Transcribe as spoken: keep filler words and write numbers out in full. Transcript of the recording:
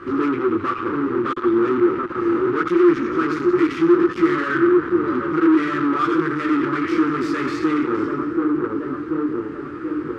label the bucket, label. What you do is you place the patient in the chair, put them in, lock their head in to make sure they stay stable.